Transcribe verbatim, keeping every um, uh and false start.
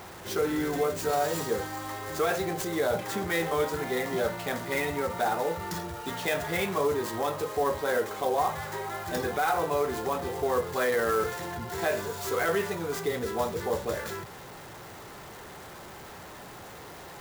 show you what's uh, in here. So as you can see, you have two main modes in the game. You have campaign and you have battle. The campaign mode is one to four player co-op, and the battle mode is one to four player competitive. So everything in this game is one to four player.